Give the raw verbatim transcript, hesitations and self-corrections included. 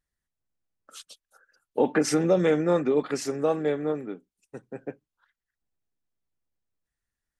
O kısımda memnundu. O kısımdan memnundu.